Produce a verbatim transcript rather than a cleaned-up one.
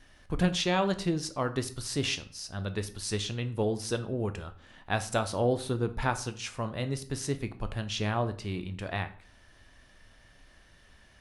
Potentialities are dispositions, and a disposition involves an order, as does also the passage from any specific potentiality into act.